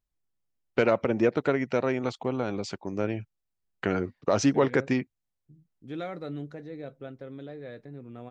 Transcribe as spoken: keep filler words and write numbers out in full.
Pero aprendí a tocar guitarra ahí en la escuela, en la secundaria, que- así igual que a ¿Serio? ti. Yo la verdad nunca llegué a plantearme la idea de tener una